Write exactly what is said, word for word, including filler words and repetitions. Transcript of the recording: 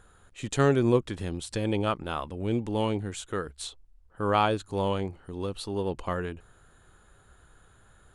She turned and looked at him, standing up now, the wind blowing her skirts, her eyes glowing, her lips a little parted.